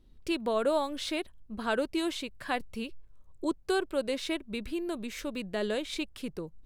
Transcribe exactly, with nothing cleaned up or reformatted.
একটি বড় অংশের ভারতীয় শিক্ষার্থী উত্তরপ্রদেশের বিভিন্ন বিশ্ববিদ্যালয়ে শিক্ষিত।